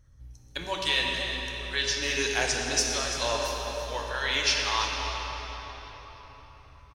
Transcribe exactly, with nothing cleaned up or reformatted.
Imogen originated as a misspelling of or variation on